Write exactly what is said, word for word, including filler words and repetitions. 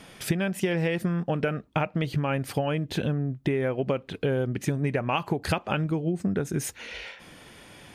finanziell helfen. Und dann hat mich mein Freund, ähm, der Robert, äh, beziehungsweise nee, der Marco Krapp angerufen. Das ist